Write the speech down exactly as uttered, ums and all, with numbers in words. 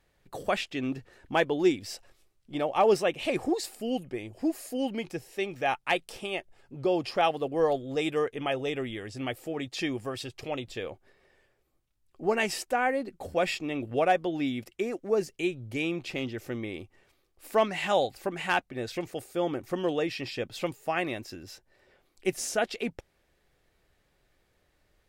questioned my beliefs. You know, I was like, hey, who's fooled me? Who fooled me to think that I can't go travel the world later in my later years, in my forty-two versus twenty-two? When I started questioning what I believed, it was a game changer for me. From health, from happiness, from fulfillment, from relationships, from finances. It's such a